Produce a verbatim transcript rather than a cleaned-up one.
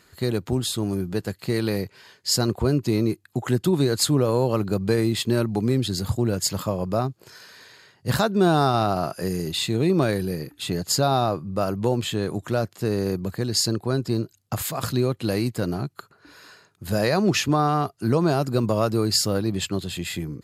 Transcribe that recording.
כלא פולסום ובית הכלא סן קוונטין, הוקלטו ויצאו לאור על גבי שני אלבומים שזכו להצלחה רבה. אחד מהשירים האלה שיצא באלבום שהוקלט בכלא סן קוונטין, הפך להיות להיט ענק, והיה מושמע לא מעט גם ברדיו הישראלי בשנות ה-שישים.